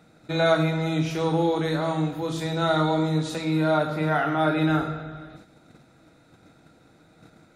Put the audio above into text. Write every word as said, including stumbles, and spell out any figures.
بالله من شرور أنفسنا ومن سيئات أعمالنا